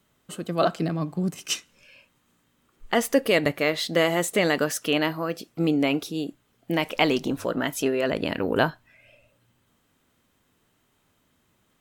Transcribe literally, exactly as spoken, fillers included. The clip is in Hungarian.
hogyha valaki nem aggódik. Ez tök érdekes, de ehhez tényleg az kéne, hogy mindenkinek elég információja legyen róla.